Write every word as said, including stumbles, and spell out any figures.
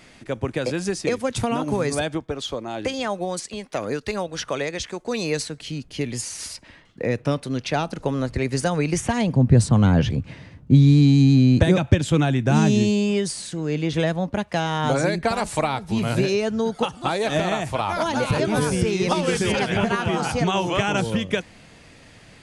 Porque às vezes esse eu vou te falar não uma coisa. Leve o personagem. Tem alguns, então, eu tenho alguns colegas que eu conheço que, que eles, é, tanto no teatro como na televisão, eles saem com o personagem. E pega eu, a personalidade. Isso, eles levam pra casa. Mas é cara fraco, né? No... Aí é cara é. fraco. Olha, eu não sei, se é fraco, se é mal, o cara fica